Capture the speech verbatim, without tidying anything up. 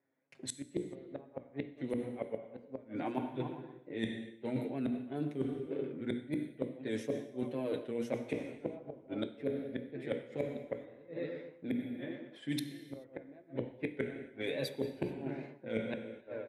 Ensuite, euh, dans Paris, tu vas avoir la marque et donc on a un peu euh, réduit donc des choses autant de choses de nature, des choses mais suite, est-ce que